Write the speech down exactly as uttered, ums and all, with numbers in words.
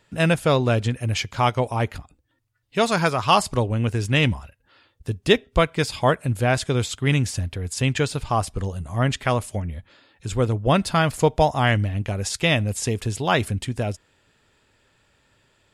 an N F L legend and a Chicago icon. He also has a hospital wing with his name on it. The Dick Butkus Heart and Vascular Screening Center at Saint Joseph Hospital in Orange, California, is where the one-time football Ironman got a scan that saved his life in two thousand.